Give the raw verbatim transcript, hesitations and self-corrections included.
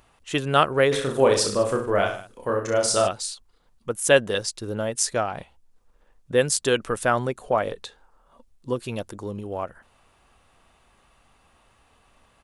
She did not raise her voice above her breath or address us, but said this to the night sky, then stood profoundly quiet, looking at the gloomy water.